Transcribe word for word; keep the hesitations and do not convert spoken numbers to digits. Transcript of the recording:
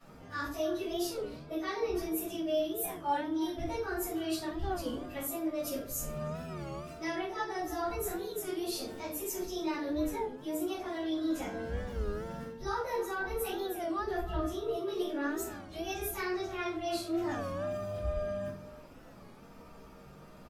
After incubation, the color intensity varies accordingly with the concentration of protein present in the tubes. Now record the absorbance of each solution at six hundred fifty nanometer using a colorimeter. Plot the absorbance against the amount of protein in milligrams to get a standard calibration curve.